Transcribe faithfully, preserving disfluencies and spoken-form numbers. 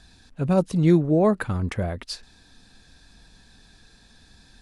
about the new war contracts.